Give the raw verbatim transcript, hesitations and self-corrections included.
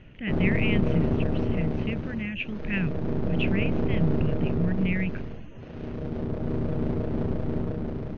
that their ancestors had supernatural power which raised them above the ordinary